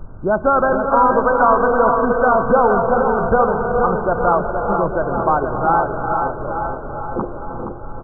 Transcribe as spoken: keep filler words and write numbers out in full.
Yes, sir, baby. On the radar, radio, freestyle Joe, and Jennifer in the building. I'm gonna step out. She's gonna step in the body. All right.